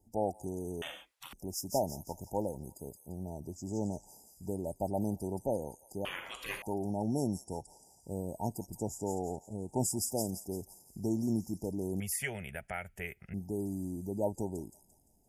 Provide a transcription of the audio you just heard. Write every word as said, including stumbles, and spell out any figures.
poche complessità, non poche polemiche, una decisione del Parlamento europeo che ha fatto un aumento eh, anche piuttosto eh, consistente dei limiti per le emissioni da parte dei, degli autoveicoli.